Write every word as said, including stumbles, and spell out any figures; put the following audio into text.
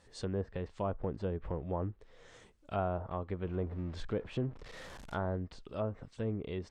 so in this case five point zero point one. Uh, I'll give a link in the description. And the other thing is